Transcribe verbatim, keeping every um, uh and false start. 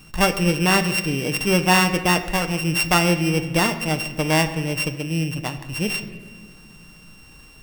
part to His Majesty is to avow that that part has inspired you with doubts as to the lawfulness of the means of acquisition.